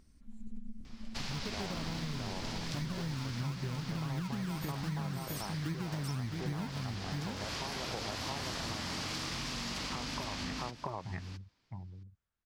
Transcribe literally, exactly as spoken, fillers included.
ความกรอบเนี่ยความกรอบเนี่ย